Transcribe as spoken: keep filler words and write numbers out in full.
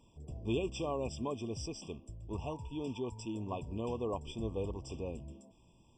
The H R S modular system will help you and your team like no other option available today.